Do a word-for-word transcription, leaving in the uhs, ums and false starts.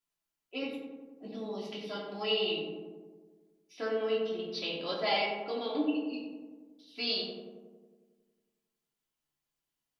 Es, no, es que son muy, son muy cliché, o sea, es como muy, sí,